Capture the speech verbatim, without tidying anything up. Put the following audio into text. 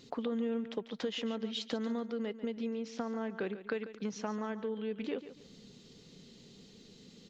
kullanıyorum. Toplu taşımada hiç tanımadığım, etmediğim insanlar, garip garip insanlar da oluyor biliyorsun.